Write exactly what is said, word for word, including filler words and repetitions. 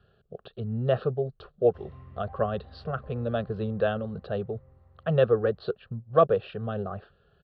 "What ineffable twaddle!" I cried, slapping the magazine down on the table. "I never read such rubbish in my life."